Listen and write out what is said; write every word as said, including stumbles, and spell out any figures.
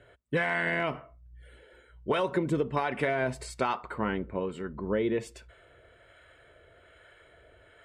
Yeah. Welcome to the podcast, Stop Crying Poser, greatest